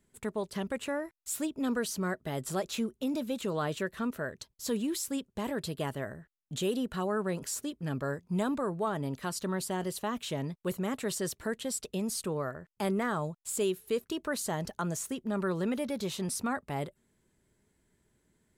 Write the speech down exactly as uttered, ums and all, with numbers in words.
comfortable temperature? Sleep Number smart beds let you individualize your comfort, so you sleep better together. J D Power ranks Sleep Number number one in customer satisfaction with mattresses purchased in-store. And now, save fifty percent on the Sleep Number limited edition smart bed